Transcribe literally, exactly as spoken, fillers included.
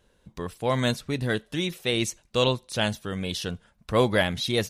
performance with her three-phase total transformation program. She has